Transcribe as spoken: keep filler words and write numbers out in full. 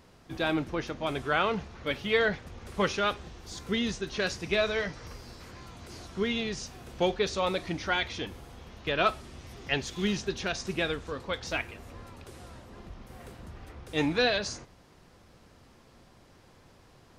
Diamond push-up on the ground, but here, push up, squeeze the chest together, squeeze, focus on the contraction. Get up and squeeze the chest together for a quick second. In this,